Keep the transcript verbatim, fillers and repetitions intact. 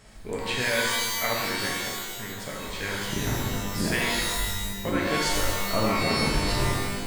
Well, chess, I don't really think we can talk about chess. Sing, all that good stuff. I don't know.